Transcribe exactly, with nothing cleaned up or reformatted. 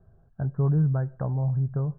and produced by Tomohito